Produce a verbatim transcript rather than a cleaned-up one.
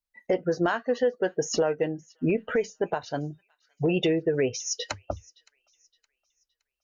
It was marketed with the slogan, "You press the button, we do the rest".